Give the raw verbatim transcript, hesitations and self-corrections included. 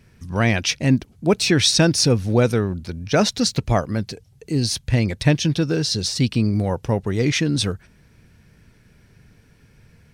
branch. And what's your sense of whether the Justice Department is paying attention to this, is seeking more appropriations, or?